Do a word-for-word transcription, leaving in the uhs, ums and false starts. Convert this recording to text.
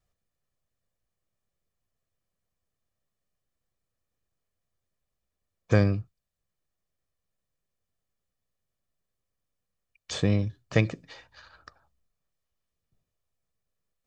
Tem, sim, tem que,